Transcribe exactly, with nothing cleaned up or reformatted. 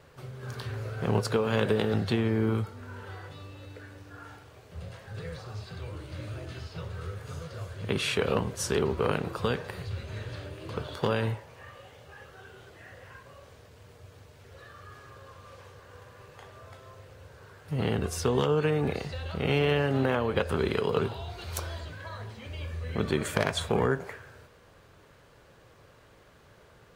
And let's go ahead and do a show. Let's see, we'll go ahead and click, click play. And it's still loading, and now we got the video loaded. We'll do fast forward.